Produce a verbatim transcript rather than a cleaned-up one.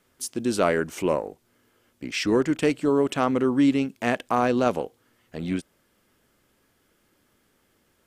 the desired flow. Be sure to take your otometer reading at eye level and use